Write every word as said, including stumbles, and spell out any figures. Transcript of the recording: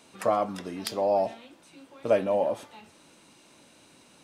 problem with these at all that I know of.